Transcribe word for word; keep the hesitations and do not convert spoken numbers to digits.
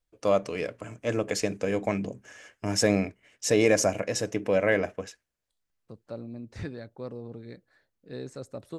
toda tu vida, pues es lo que siento yo cuando nos hacen seguir esas, ese tipo de reglas, pues. Totalmente de acuerdo, porque es hasta absurdo.